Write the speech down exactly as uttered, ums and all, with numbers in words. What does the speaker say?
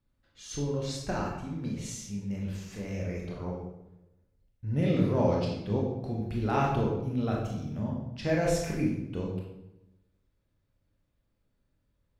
sono stati messi nel feretro. Nel rogito, compilato in latino, c'era scritto